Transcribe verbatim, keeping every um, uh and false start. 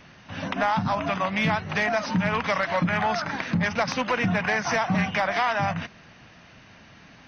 la autonomía de la SUNEDU, que recordemos es la superintendencia encargada